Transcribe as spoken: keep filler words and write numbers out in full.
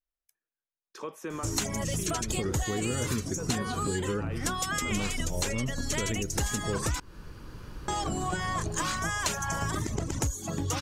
Trotzdem macht es sort of flavor. I think it's the cleanest flavor amongst all of them. So I think it's a simple